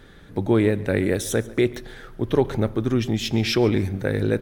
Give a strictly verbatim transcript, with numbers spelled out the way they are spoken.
Pogoj je, da je vsaj pet otrok na podružnični šoli, da je le